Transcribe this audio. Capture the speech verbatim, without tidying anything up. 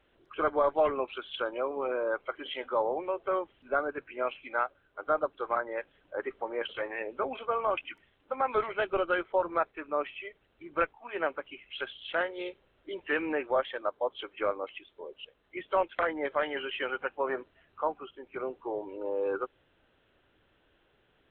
która była wolną przestrzenią, praktycznie gołą, no to damy te pieniążki na zaadaptowanie tych pomieszczeń do używalności. No mamy różnego rodzaju formy aktywności i brakuje nam takich przestrzeni intymnych właśnie na potrzeb działalności społecznej. I stąd fajnie, fajnie, że się, że tak powiem, konkurs w tym kierunku